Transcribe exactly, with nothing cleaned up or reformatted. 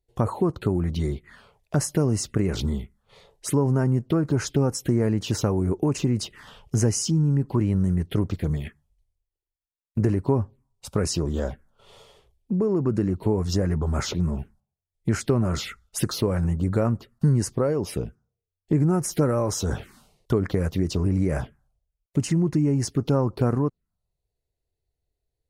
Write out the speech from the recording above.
Походка у людей осталась прежней, словно они только что отстояли часовую очередь за синими куриными трупиками. «Далеко?» — спросил я. «Было бы далеко, взяли бы машину. И что наш сексуальный гигант не справился?» «Игнат старался», — только и ответил Илья. Почему-то я испытал корот...